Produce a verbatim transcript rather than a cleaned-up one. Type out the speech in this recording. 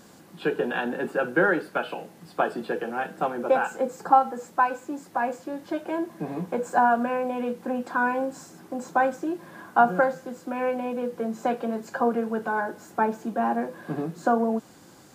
chicken, and it's a very special spicy chicken, right? Tell me about it's, that. It's called the Spicy Spicier Chicken. Mm-hmm. It's uh, marinated three times in spicy. Uh, mm-hmm. First it's marinated, then second it's coated with our spicy batter. Mm-hmm. So when we